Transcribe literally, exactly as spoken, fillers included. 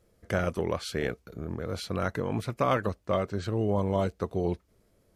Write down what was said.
tulla siinä mielessä näkemään. Mutta se tarkoittaa, että siis ruoanlaittokulttuuri